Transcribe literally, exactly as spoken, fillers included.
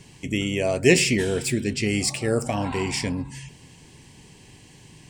The uh, this year through the Jays Care Foundation,